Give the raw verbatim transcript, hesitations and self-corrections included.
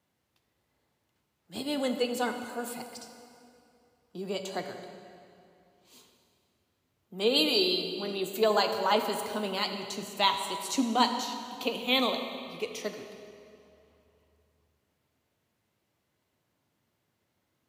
Maybe when things aren't perfect, you get triggered. Maybe when you feel like life is coming at you too fast, it's too much, you can't handle it, you get triggered.